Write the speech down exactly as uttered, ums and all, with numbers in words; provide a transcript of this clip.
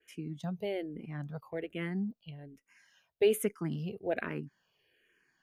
to jump in and record again. And basically, what I